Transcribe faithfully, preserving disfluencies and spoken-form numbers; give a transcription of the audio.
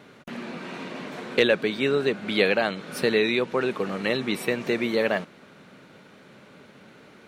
El apellido de Villagrán se le dio por el coronel Vicente Villagrán.